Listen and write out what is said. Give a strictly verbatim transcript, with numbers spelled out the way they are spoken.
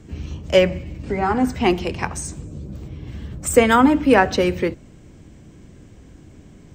a Brianna's Pancake House. Se non è piace